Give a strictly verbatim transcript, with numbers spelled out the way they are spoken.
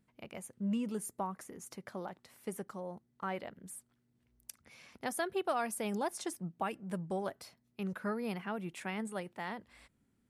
I guess, needless boxes to collect physical items. Now, some people are saying, let's just bite the bullet. In Korean, how would you translate that?